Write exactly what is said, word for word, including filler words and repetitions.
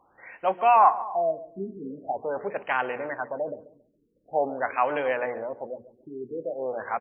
แล้วก็เออนี่ถึงขอเบอร์ผู้จัดการเลยได้ไหมครับจะได้แบบชมกับเขาเลยอะไรอย่างเงี้ยผมอยากคุยด้วยตัวเองนะครับ